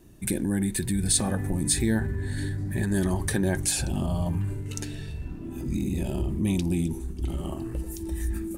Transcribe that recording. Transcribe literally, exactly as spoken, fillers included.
getting ready to do the solder points here, and then I'll connect um, the uh, main lead uh,